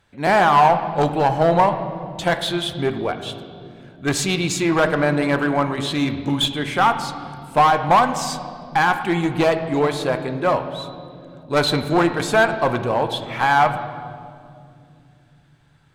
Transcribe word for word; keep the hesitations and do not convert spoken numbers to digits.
Now, Oklahoma, Texas, Midwest. The C D C recommending everyone receive booster shots five months after you get your second dose. Less than forty percent of adults have